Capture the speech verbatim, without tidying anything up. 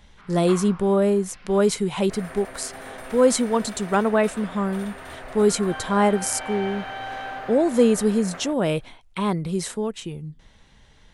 Lazy boys, boys who hated books, boys who wanted to run away from home, boys who were tired of school. All these were his joy and his fortune.